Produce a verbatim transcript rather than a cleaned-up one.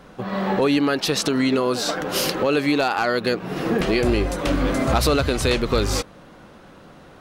All you Manchesterinos, all of you like arrogant, you get me? That's all I can say, because